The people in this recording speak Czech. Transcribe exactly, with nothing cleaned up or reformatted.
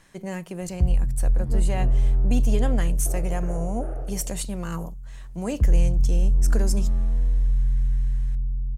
Teď na nějaký veřejný akce, protože být jenom na Instagramu je strašně málo. Moji klienti, skoro z nich